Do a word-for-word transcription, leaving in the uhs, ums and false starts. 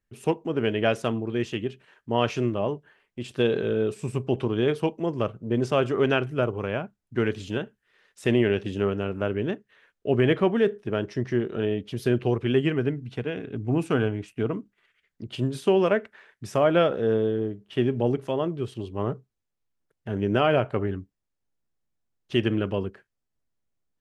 Sokmadı beni. Gel sen burada işe gir. Maaşını da al. İşte e, susup otur diye sokmadılar. Beni sadece önerdiler buraya yöneticine. Senin yöneticine önerdiler beni. O beni kabul etti. Ben çünkü e, kimsenin torpille girmedim. Bir kere bunu söylemek istiyorum. İkincisi olarak biz hala e, kedi balık falan diyorsunuz bana. Yani ne alaka benim kedimle balık?